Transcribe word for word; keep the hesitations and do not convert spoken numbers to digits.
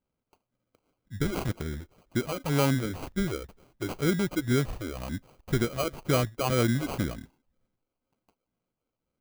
Basically, the Apollonian spirit is able to give form to the abstract dionysian.